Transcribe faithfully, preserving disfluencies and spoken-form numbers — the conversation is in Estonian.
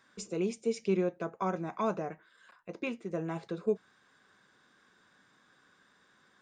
Listis kirjutab Arne Aader, et piltidel nähtud hukk